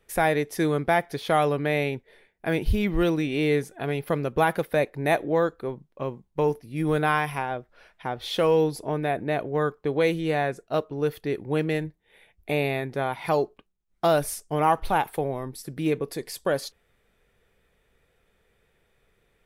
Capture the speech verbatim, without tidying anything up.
Excited too. And back to Charlemagne. I mean, he really is. I mean, from the Black Effect Network of, of both you and I have have shows on that network, the way he has uplifted women and uh, helped us on our platforms to be able to express